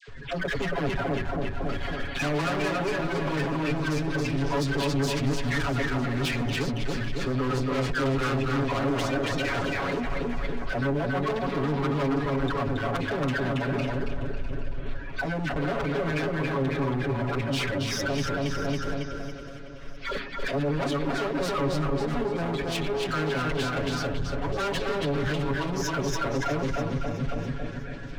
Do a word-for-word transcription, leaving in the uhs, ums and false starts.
And then that's what